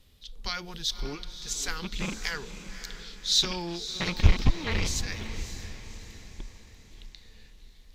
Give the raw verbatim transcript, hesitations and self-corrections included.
by what is called the sampling error. So you can probably say